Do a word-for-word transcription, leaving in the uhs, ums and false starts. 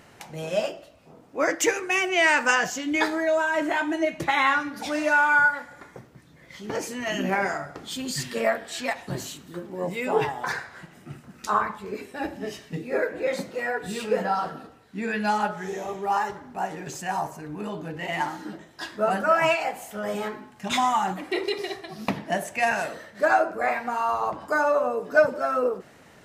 Big? We're too many of us, and you realize how many pounds we are? She's, Listen to her. She's scared shitless will you, fall. Aren't you? You're just scared you shitless. And Audrey, you and Audrey are ride by yourself, and we'll go down. Well, but, go ahead, Slim. Come on. Let's go. Go, Grandma. Go, go, go.